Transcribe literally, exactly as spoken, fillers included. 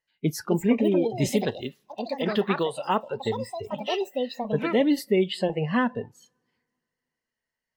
It's completely dissipative. Entropy goes up at every stage. But at every stage something happens.